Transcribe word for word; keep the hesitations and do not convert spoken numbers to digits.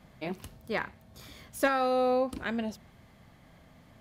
Yeah. So I'm gonna